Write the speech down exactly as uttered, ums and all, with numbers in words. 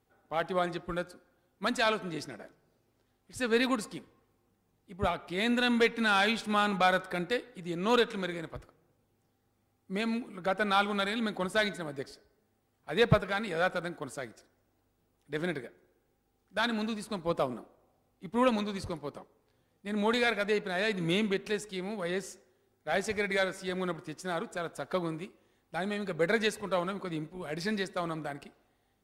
Party వాళ్ళని చెప్పుండొచ్చు, మంచి ఆలోచన చేసినాడు ఆయన. It's a very good scheme. ఇప్పుడు ఆ కేంద్రం పెట్టిన ఆయుష్మాన్ భారత్ కంటే ఇది ఎన్నో రెట్లు మెరుగైన పథకం. మేము గత నాలుగున్నరేళ్ళు మేము కొనసాగించినాం అధ్యక్ష. అదే పథకాన్ని యథాతథంగా కొనసాగించాం డెఫినెట్గా. దాన్ని ముందుకు తీసుకొని పోతా ఉన్నాం, ఇప్పుడు కూడా ముందుకు తీసుకొని పోతాం. నేను మోడీ గారికి అదే చెప్పిన, అయ్యా ఇది మేము పెట్టలే స్కీము, వైఎస్ రాజశేఖర రెడ్డి గారు సీఎం ఉన్నప్పుడు తెచ్చినారు, చాలా చక్కగా ఉంది, దాన్ని మేము ఇంకా బెటర్ చేసుకుంటా ఉన్నాం, ఇంకొద్ది ఇంప్రూవ్ అడిషన్ చేస్తూ ఉన్నాం దానికి.